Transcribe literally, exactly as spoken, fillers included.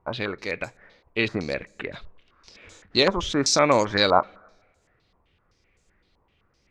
selkeitä esimerkkiä. Jeesus siis sanoo siellä